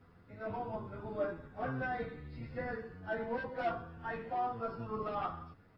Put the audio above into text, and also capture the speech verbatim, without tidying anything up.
in the home of the woman. One night she says, I woke up, I found Rasulullah.